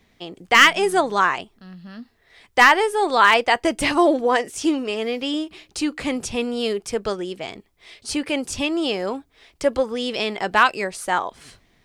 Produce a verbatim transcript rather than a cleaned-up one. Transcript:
That is a lie. Mm-hmm. That is a lie that the devil wants humanity to continue to believe in, to continue to believe in about yourself.